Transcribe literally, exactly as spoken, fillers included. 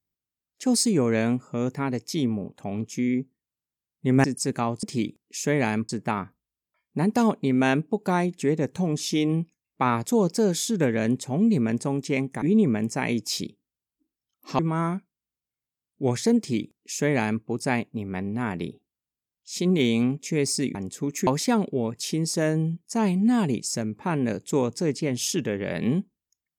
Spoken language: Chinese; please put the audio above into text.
就是有人和他的继母同居。你们是自高自体，虽然自大，难道你们不该觉得痛心，把做这事的人从你们中间赶与你们在一起，好吗？我身体虽然不在你们那里，心灵却是赶出去，好像我亲身在那里审判了做这件事的人。